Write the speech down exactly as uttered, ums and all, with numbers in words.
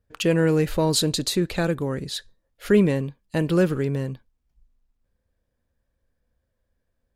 generally falls into two categories, freemen and liverymen.